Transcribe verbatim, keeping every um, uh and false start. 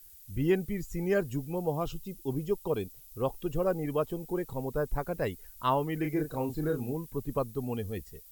বিএনপির সিনিয়র যুগ্ম মহাসচিব অভিযোগ করেন, রক্তঝরা নির্বাচন করে ক্ষমতায় থাকাটাই আওয়ামী লীগের কাউন্সিলের মূল প্রতিপাদ্য মনে হয়েছে।